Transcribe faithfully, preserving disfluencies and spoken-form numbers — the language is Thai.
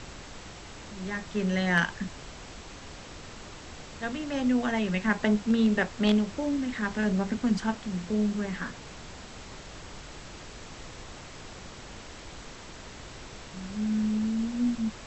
อยากกินเลยอะแล้วมีเมนูอะไรอยู่ไหมคะเป็นมีแบบเมนูกุ้งไหมคะเพิ่นว่าเป็นคนชอบกินกุ้งด้วยค่ะอืม